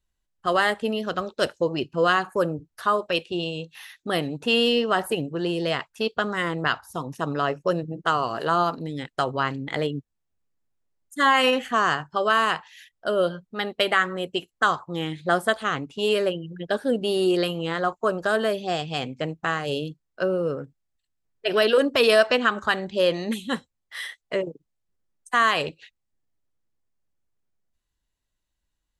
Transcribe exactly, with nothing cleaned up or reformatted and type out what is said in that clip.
เพราะว่าที่นี่เขาต้องตรวจโควิดเพราะว่าคนเข้าไปทีเหมือนที่วัดสิงห์บุรีเลยอะที่ประมาณแบบสองสามร้อยคนต่อรอบหนึ่งอะต่อวันอะไรอย่างเงี้ยใช่ค่ะเพราะว่าเออมันไปดังในติ๊กต็อกไงแล้วสถานที่อะไรเงี้ยมันก็คือดีอะไรเงี้ยแล้วคนก็เลยแห่แหนกันไปเออเด็กวัยรุ่นไปเยอะไปทำคอนเทนต์เออใช่